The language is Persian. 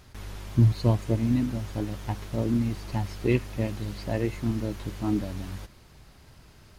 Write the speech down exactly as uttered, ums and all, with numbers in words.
مسافرین داخل قطار نیز تصدیق کرده سرشان را تکان دادند.